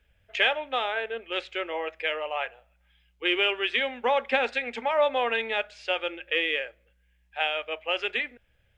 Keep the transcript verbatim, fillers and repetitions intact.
Channel nine in Lister, North Carolina. We will resume broadcasting tomorrow morning at seven a.m. Have a pleasant evening.